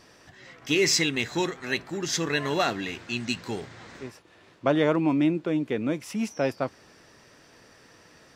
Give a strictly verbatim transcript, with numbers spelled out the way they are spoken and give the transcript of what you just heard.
que es el mejor recurso renovable, indicó. Va a llegar un momento en que no exista esta